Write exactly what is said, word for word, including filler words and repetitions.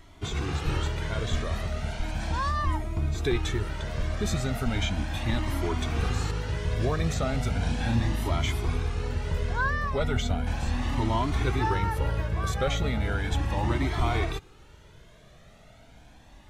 History's most catastrophic event. Stay tuned. This is information you can't afford to miss. Warning signs of an impending flash flood. Weather signs. Prolonged heavy rainfall, especially in areas with already high